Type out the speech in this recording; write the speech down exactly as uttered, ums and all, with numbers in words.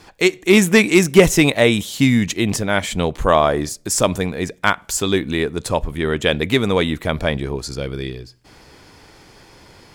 It is the is getting a huge international prize something that is absolutely at the top of your agenda, given the way you've campaigned your horses over the years?